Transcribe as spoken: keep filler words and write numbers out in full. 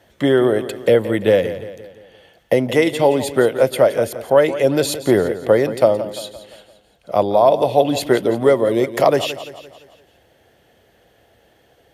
Spirit every day. Engage Holy Spirit. That's right. Let's pray in the Spirit. Pray in tongues. Allow the Holy Spirit, the river,